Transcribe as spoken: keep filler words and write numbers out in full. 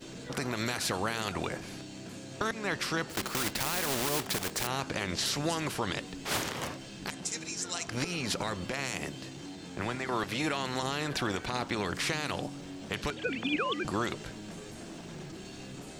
Something to mess around with. During their trip, the crew tied a rope to the top and swung from it. Activities like these are banned, and when they were viewed online through the popular channel, it put the group.